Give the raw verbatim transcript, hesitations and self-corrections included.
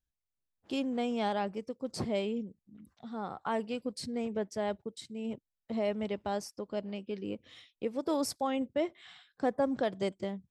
कि नहीं यार आगे तो कुछ है ही। हाँ, आगे कुछ नहीं बचा है, अब कुछ नहीं है मेरे पास तो करने के लिए। ये वो तो उस पॉइंट पे खत्म कर देते हैं।